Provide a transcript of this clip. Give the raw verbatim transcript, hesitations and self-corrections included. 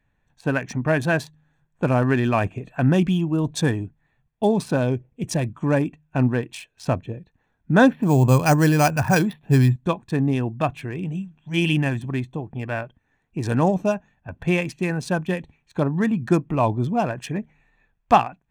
selection process that I really like it, and maybe you will too. Also, it's a great and rich subject. Most of all, though, I really like the host, who is Doctor Neil Buttery, and he really knows what he's talking about. He's an author, a PhD in the subject. He's got a really good blog as well, actually. But